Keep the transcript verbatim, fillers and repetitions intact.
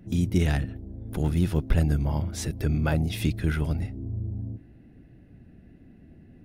idéal pour vivre pleinement cette magnifique journée.